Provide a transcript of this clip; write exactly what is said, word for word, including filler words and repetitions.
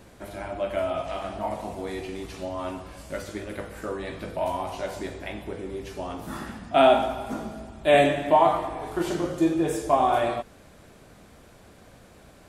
You have to have like a, a nautical voyage in each one. There has to be like a prurient debauch. There has to be a banquet in each one. Uh, and Bach, Christian book did this by